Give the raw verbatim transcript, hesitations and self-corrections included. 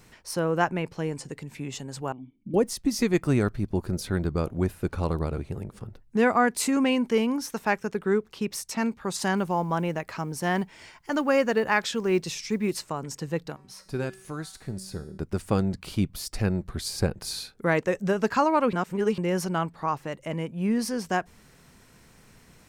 So that may play into the confusion as well. What specifically are people concerned about with the Colorado Healing Fund? There are two main things. The fact that the group keeps ten percent of all money that comes in, and the way that it actually distributes funds to victims. To that first concern, that the fund keeps ten percent. Right. The, the, the Colorado Healing Fund is a nonprofit, and it uses that